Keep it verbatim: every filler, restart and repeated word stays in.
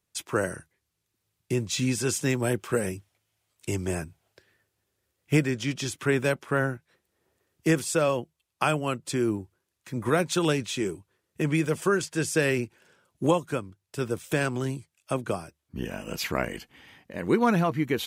prayer. In Jesus' name I pray. Amen. Hey, did you just pray that prayer? If so, I want to congratulate you and be the first to say, welcome to the family of God. Yeah, that's right. And we want to help you get